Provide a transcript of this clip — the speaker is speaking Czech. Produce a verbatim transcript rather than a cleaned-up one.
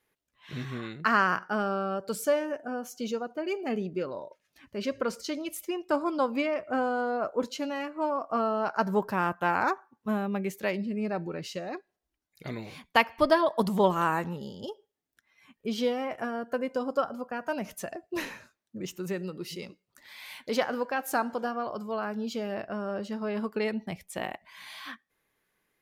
Mm-hmm. A uh, to se uh, stěžovateli nelíbilo. Takže prostřednictvím toho nově uh, určeného uh, advokáta, uh, magistra inženýra Bureše, ano. tak podal odvolání, že uh, tady tohoto advokáta nechce, když to zjednoduším. Takže advokát sám podával odvolání, že, uh, že ho jeho klient nechce.